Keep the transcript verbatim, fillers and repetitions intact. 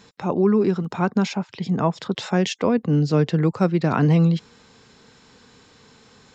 Paolo ihren partnerschaftlichen Auftritt falsch deuten, sollte Luca wieder anhänglich